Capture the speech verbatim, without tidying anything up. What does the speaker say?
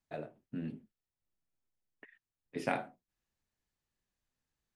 来了，嗯，没啥。